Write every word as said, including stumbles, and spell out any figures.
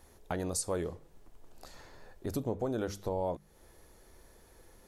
а не на свое. И тут мы поняли, что